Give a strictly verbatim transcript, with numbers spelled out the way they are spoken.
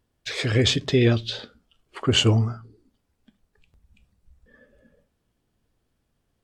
gereciteerd of gezongen.